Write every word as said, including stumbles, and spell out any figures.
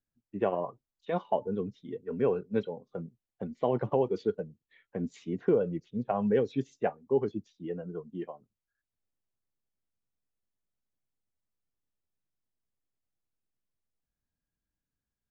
比较偏好的那种体验？有没有那种很很糟糕或者是很很奇特，你平常没有去想过会去体验的那种地方呢？